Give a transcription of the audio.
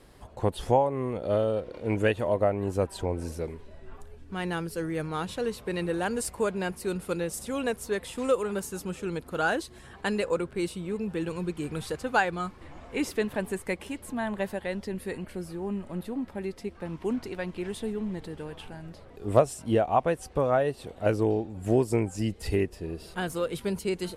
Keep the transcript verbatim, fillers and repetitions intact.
Kurz vorn, äh, in welcher Organisation Sie sind. Mein Name ist Aria Marshall, ich bin in der Landeskoordination von der Schulnetzwerk Schule ohne Rassismus, Schule mit Courage an der Europäischen Jugendbildung und Begegnungsstätte Weimar. Ich bin Franziska Kietzmann, Referentin für Inklusion und Jugendpolitik beim Bund Evangelischer Jugend Mitteldeutschland. Was ist Ihr Arbeitsbereich? Also wo sind Sie tätig? Also ich bin tätig